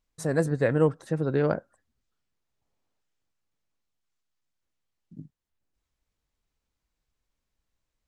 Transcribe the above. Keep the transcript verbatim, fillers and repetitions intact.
مثلا الناس بتعمله وبتشوفه تضييع وقت.